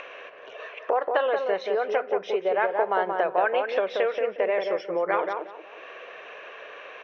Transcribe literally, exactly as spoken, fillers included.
Porta les nacions a considerar com a antagònics els seus interessos morals